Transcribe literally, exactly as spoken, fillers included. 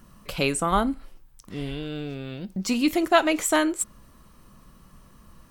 Kazon. Mm. Do you think that makes sense?